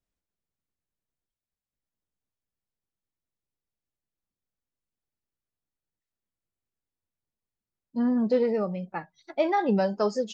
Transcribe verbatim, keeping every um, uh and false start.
嗯，对对对，我明白。哎，那你们都是